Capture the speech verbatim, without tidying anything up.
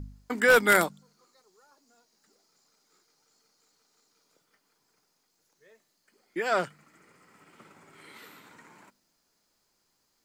I'm good now. Ready? Yeah.